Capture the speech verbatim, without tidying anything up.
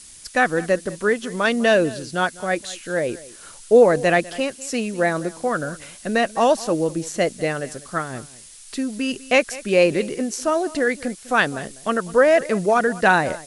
discovered that the bridge of my nose is not quite straight, or that I can't see round the corner, and that also will be set down as a crime. To be expiated in solitary confinement on a bread and water diet.